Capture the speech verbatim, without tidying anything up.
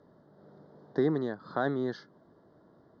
ты мне хамишь